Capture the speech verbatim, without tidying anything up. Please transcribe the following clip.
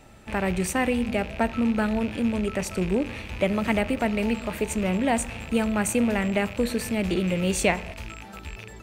Rajusari dapat membangun imunitas tubuh dan menghadapi pandemi covid sembilan belas yang masih melanda khususnya di Indonesia.